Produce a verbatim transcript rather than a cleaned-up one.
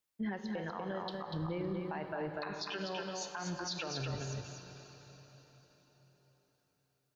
It has been honoured on the Moon by both astronauts and astronomers.